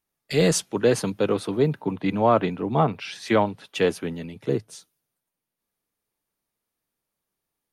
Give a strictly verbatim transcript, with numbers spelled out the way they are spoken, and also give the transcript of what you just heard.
Els pudessan però suvent cuntinuar in rumantsch siond ch'els vegnan inclets.